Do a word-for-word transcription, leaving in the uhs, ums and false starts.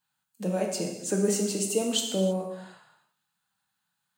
Давайте согласимся с тем, что